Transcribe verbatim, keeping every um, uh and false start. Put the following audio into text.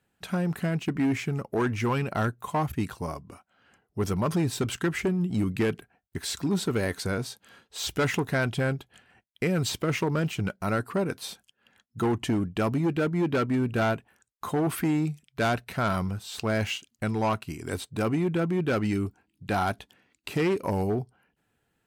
time contribution, or join our coffee club. With a monthly subscription, you get exclusive access, special content, and special mention on our credits. Go to www.ko-fi.com slash Enlawkey. That's www.ko